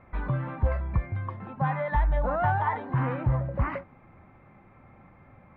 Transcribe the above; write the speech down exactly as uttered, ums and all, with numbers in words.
If I dey like me, what I carry me.